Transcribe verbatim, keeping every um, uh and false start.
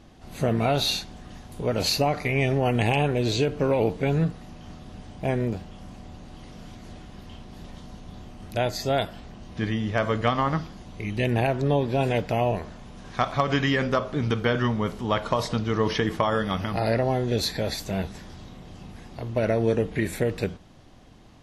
from us with a stocking in one hand, a zipper open, and that's that. Did he have a gun on him? He didn't have no gun at all. How, how did he end up in the bedroom with Lacoste and Durocher firing on him? I don't want to discuss that, but I would have preferred to